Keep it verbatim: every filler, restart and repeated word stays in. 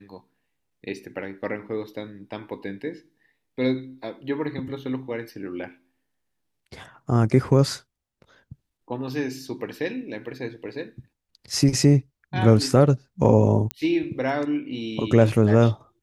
tengo este, para que corran juegos tan, tan potentes. Pero ah, yo, por ejemplo, suelo jugar en celular. Ah, ¿qué juegas? ¿Conoces Supercell, la empresa de Supercell? Sí, sí, Ah, Brawl pues Stars o, sí, Brawl o Clash y Clash. Royale.